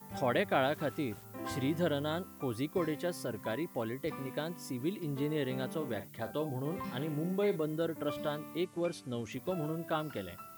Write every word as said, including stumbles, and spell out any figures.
थोडे काळा खातीर, श्रीधरनान कोझिकोडेच्या सरकारी पॉलिटेक्निकांत सिव्हिल इंजिनियरिंगाचो व्याख्यातो म्हणून आनी मुंबय बंदर ट्रस्टांत एक वर्स नवशिको म्हणून काम केलें.